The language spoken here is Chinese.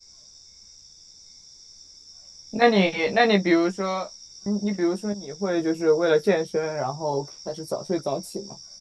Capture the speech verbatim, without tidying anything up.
那你，那你比如说，你你比如说，你会就是为了健身，然后开始早睡早起吗？